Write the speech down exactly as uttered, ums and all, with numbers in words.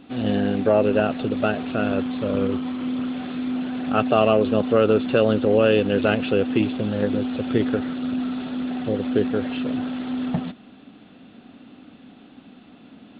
and brought it out to the back side. So I thought I was going to throw those tailings away, and there's actually a piece in there that's a picker, a little picker. So.